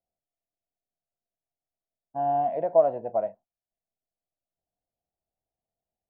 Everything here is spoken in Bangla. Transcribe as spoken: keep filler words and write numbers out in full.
হ্যাঁ, এটা করা যেতে পারে।